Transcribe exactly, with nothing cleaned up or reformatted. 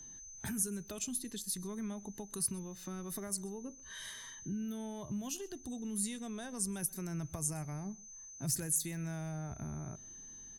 За неточностите ще си говорим малко по-късно в, в разговорът, но може ли да прогнозираме разместване на пазара вследствие на